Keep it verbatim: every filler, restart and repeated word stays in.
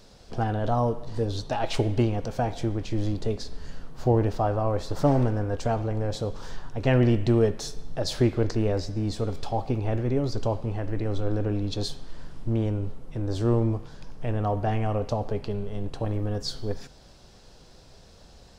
plan it out. There's the actual being at the factory, which usually takes four to five hours to film, and then the traveling there. So I can't really do it as frequently as these sort of talking head videos. The talking head videos are literally just me in, in this room, and then I'll bang out a topic in, in twenty minutes with